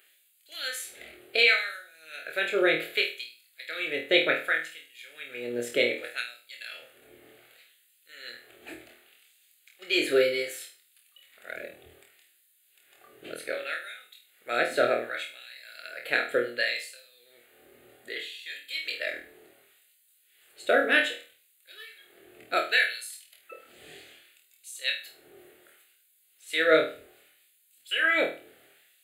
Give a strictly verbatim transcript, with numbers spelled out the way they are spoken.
Plus, A R uh, Adventure rank fifty. I don't even think my friends can join me in this game without, you know. Eh. It is what it is. Alright. Let's go another round. Well, I still haven't rushed my uh, cap for the day, so this should get me there. Start matching. Really? Oh, there it is. Sipped. Zero. Zero!